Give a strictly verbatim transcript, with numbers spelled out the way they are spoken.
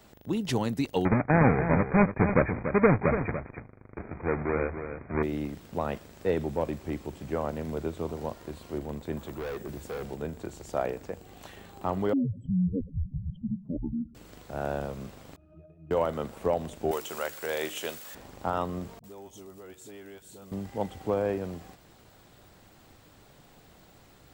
We joined the old We like able-bodied people to join in with us, otherwise we want to integrate the disabled into society. And we um, enjoyment from sport and recreation, and those who are very serious and want to play and